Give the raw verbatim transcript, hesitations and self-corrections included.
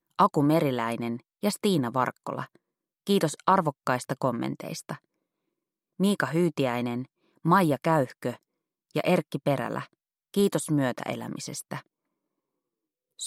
Aku Meriläinen ja Stiina Varkkola. Kiitos arvokkaista kommenteista. Miika Hyytiäinen, Maija Käyhkö ja Erkki Perälä. Kiitos myötäelämisestä.